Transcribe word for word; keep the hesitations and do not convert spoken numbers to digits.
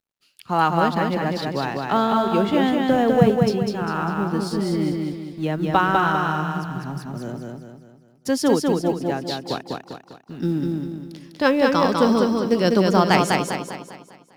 好啦，我会想一些比较奇怪，嗯，有些人对味精啊，或者是盐巴啊，什么什么什么的，这是我觉得比较奇怪。嗯嗯，对啊，因为搞到最后那个都不知道带谁。